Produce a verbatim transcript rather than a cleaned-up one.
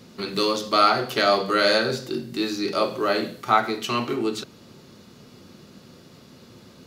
Endorsed by Cal Brass, the Dizzy Upright Pocket Trumpet, which